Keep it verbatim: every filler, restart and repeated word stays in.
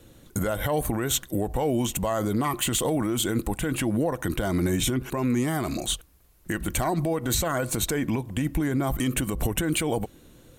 that health risks were posed by the noxious odors and potential water contamination from the animals. If the town board decides the state looked deeply enough into the potential of